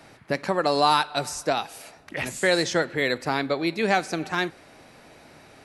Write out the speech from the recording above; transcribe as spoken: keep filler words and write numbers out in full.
that covered a lot of stuff yes. in a fairly short period of time, but we do have some time